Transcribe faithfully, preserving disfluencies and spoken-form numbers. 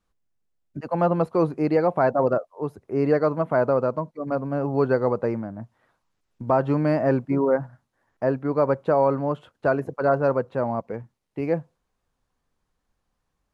देखो मैं तुम्हें उसको उस एरिया का फायदा बता उस एरिया का तुम्हें फायदा बताता हूँ क्यों मैं तुम्हें वो जगह बताई मैंने। बाजू में एलपीयू है। एलपीयू का बच्चा ऑलमोस्ट चालीस से पचास हजार बच्चा है वहाँ पे। ठीक है।